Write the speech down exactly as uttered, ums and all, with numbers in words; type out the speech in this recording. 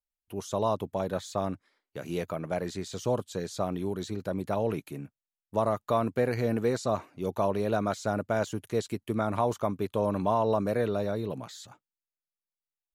tuossa laatupaidassaan ja hiekan värisissä sortseissaan juuri siltä mitä olikin. Varakkaan perheen Vesa, joka oli elämässään päässyt keskittymään hauskanpitoon maalla, merellä ja ilmassa.